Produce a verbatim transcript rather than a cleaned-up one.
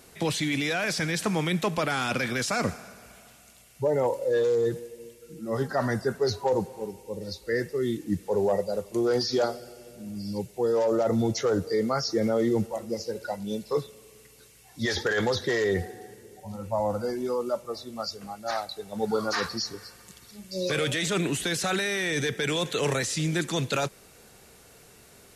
posibilidades en este momento para regresar? Bueno, eh, lógicamente pues por, por, por respeto y, y por guardar prudencia no puedo hablar mucho del tema. Sí han habido un par de acercamientos y esperemos que con el favor de Dios la próxima semana tengamos buenas noticias. Pero Jason, ¿usted sale de Perú o rescinde el contrato